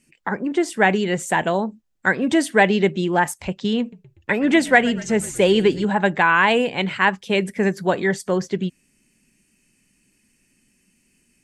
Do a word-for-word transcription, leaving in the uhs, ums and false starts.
aren't you just ready to settle? Aren't you just ready to be less picky? Aren't you just ready to say that you have a guy and have kids because it's what you're supposed to be